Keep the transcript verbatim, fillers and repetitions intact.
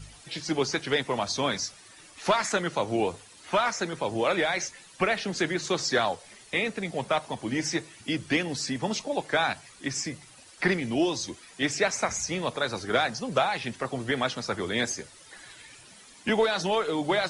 Se você tiver informações, faça-me o favor, faça-me o favor. Aliás, preste um serviço social, entre em contato com a polícia e denuncie. Vamos colocar esse criminoso, esse assassino atrás das grades. Não dá, gente, para conviver mais com essa violência. E o Goiás... O Goiás